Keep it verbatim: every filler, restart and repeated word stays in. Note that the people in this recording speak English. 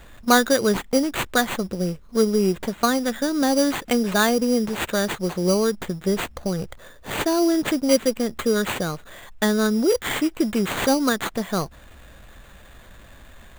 Margaret was inexpressibly relieved to find that her mother's anxiety and distress was lowered to this point, so insignificant to herself, and on which she could do so much to help.